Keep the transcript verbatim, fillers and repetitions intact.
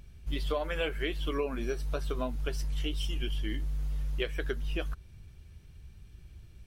Ils sont aménagés selon les espacements prescrits ci-dessus et à chaque bifurcation.